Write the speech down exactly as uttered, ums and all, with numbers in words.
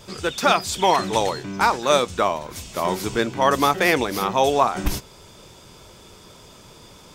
The tough, smart lawyer. I love dogs. Dogs have been part of my family my whole life.